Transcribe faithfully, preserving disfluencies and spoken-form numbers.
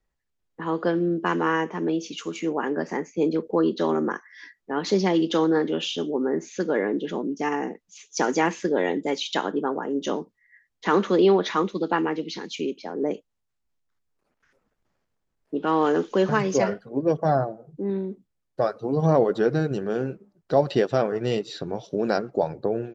然后跟爸妈他们一起出去玩个三四天就过一周了嘛，然后剩下一周呢就是我们四个人，就是我们家小家四个人再去找个地方玩一周。长途的因为我长途的爸妈就不想去，比较累。你帮我规划一下。短途的话，嗯，短途的话我觉得你们高铁范围内什么湖南广东